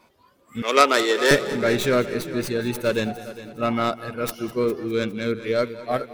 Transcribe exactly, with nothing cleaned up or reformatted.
Nola nahi ere, gaixoak espezialistaren lana erraztuko duen neurriak har